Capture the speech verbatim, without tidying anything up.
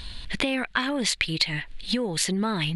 They are ours, Peter, yours and mine.